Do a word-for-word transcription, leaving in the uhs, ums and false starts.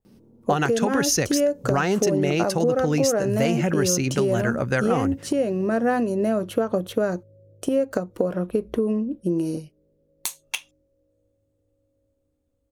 On October sixth, Bryant and May told the police that they had received a letter of their own.